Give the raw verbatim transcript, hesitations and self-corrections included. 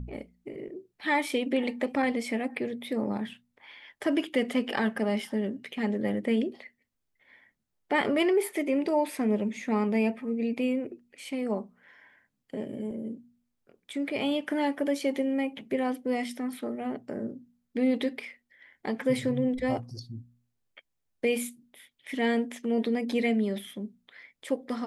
E, e, Her şeyi birlikte paylaşarak yürütüyorlar. Tabii ki de tek arkadaşları kendileri değil. Ben benim istediğim de o sanırım şu anda yapabildiğim şey o. E, Çünkü en yakın arkadaş edinmek biraz bu yaştan sonra e, büyüdük. Hı Arkadaş hı, olunca haklısın. best friend moduna giremiyorsun. Çok daha